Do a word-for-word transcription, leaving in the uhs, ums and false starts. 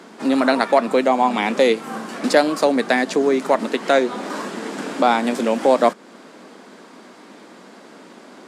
nhưng mà đang là con coi đo mong mán thì chẳng sau người ta chui quạt một tích tư và nhưng sự nộp đó